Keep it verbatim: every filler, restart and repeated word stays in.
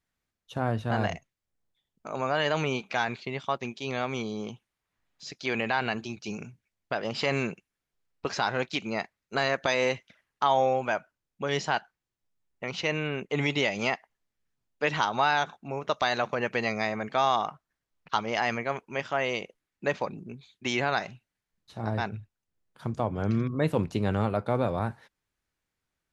ใช่ใช่นั่นแหละเออมันก็เลยต้องมีการ critical thinking แล้วก็มีสกิลในด้านนั้นจริงๆแบบอย่างเช่นปรึกษาธุรกิจเนี่ยนายจะไปเอาแบบบริษัทอย่างเช่น Nvidia อย่างเงี้ยไปถามว่ามูฟต่อไปเราควรจะเป็นยังไงมันก็ถาม เอ ไอ มันก็ไม่ค่อยได้ผลดีเท่าไหร่ใช่ละกันคำตอบมันไม่สมจริงอะเนาะแล้วก็แบบว่า